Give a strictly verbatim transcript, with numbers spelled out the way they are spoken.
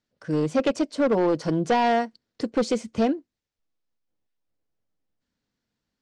그 세계 최초로 전자 투표 시스템